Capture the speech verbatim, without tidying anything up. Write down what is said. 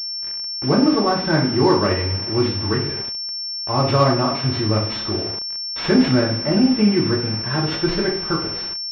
When was the last time your writing was graded? Odds are not since you left school. Since then, anything you've written had a specific purpose.